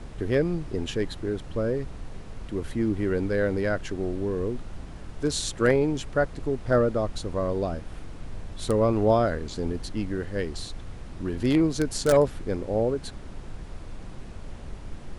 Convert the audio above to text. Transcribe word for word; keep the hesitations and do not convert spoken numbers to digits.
To him, in Shakespeare's play, to a few here and there in the actual world, this strange practical paradox of our life, so unwise in its eager haste, reveals itself in all its